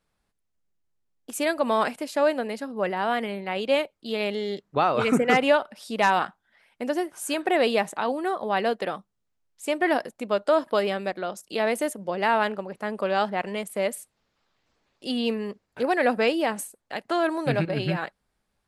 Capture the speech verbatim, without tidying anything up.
Hicieron como este show en donde ellos volaban en el aire y el, y Wow. el escenario giraba. Entonces siempre veías a uno o al otro. Siempre los, tipo, todos podían verlos. Y a veces volaban, como que estaban colgados de arneses. Y, mm, y bueno, los veías. A todo el mundo los veía.